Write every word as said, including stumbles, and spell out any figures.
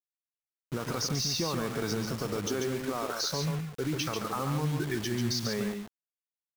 La trasmissione è presentata da Jeremy Clarkson, Richard Hammond e James May.